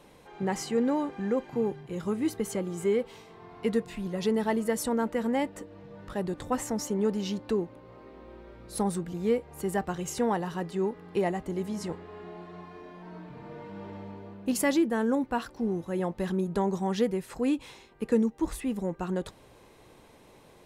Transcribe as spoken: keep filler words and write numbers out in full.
nationaux, locaux et revues spécialisées, et depuis la généralisation d'Internet, près de trois cents signaux digitaux, sans oublier ses apparitions à la radio et à la télévision. Il s'agit d'un long parcours ayant permis d'engranger des fruits et que nous poursuivrons par notre